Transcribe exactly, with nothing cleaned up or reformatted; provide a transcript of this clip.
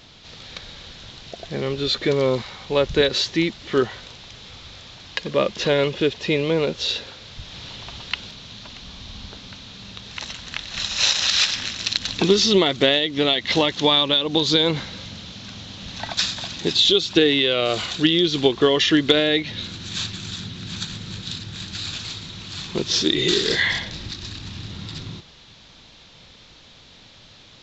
And I'm just gonna let that steep for about ten fifteen minutes. This is my bag that I collect wild edibles in. It's just a uh, reusable grocery bag. Let's see here.